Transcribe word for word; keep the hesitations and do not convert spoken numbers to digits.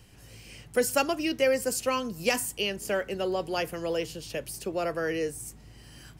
For some of you, there is a strong yes answer in the love life and relationships to whatever it is.